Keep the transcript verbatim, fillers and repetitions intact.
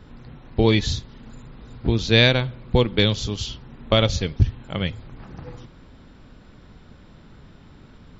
pois pusera por bênçãos para sempre. Amém.